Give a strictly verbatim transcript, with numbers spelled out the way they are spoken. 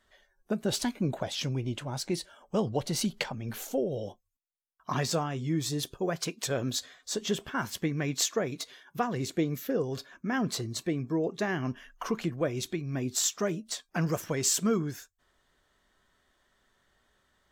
Then the second question we need to ask is, well, what is he coming for? Isaiah uses poetic terms such as paths being made straight, valleys being filled, mountains being brought down, crooked ways being made straight, and rough ways smooth.